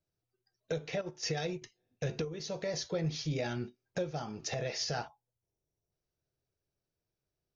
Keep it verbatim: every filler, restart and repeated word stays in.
Y Celtiaid, y dywysoges Gwenllian, y fam Teresa.